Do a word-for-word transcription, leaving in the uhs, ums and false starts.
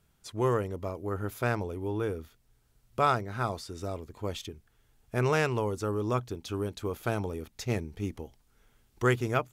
It's worrying about where her family will live. Buying a house is out of the question, and landlords are reluctant to rent to a family of ten people. Breaking up